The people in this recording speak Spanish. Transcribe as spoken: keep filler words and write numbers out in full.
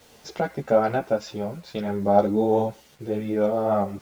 Practicaba natación, sin embargo, debido a